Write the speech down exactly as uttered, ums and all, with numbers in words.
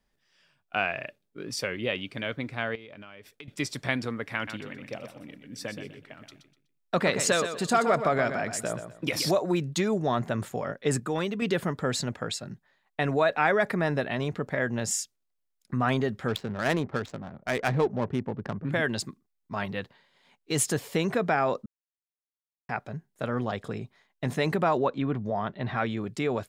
Uh, so yeah, you can open carry a knife. It, this depends on the county you're in in California, in San Diego County. Okay, okay so, so to talk, talk about bug-out bags, bags, though, yes. what we do want them for is going to be different person to person. And what I recommend that any preparedness-minded person, or any person, I, I hope more people become preparedness-minded, is to think about happen that are likely and think about what you would want and how you would deal with